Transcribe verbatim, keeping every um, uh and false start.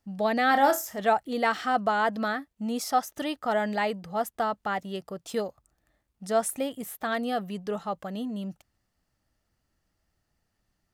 बनारस र इलाहाबादमा निशस्त्रीकरणलाई ध्वस्त पारिएको थियो, जसले स्थानीय विद्रोह पनि निम्त्यायो।